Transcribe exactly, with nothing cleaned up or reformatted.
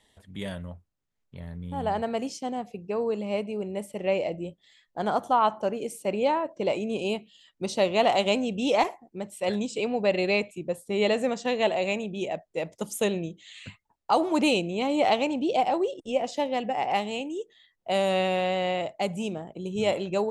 بيانو لا لا، يعني. انا ماليش انا في الجو الهادي والناس الرايقه دي. انا اطلع على الطريق السريع تلاقيني ايه، مشغله اغاني بيئه. ما تسالنيش ايه مبرراتي، بس هي لازم اشغل اغاني بيئه بت- بتفصلني. او مودين، يا هي اغاني بيئه قوي، يا اشغل بقى اغاني آه قديمه اللي هي الجو